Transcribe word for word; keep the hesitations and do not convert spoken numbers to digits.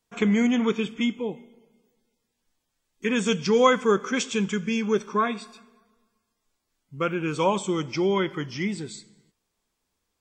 communion with his people. It is a joy for a Christian to be with Christ, but it is also a joy for Jesus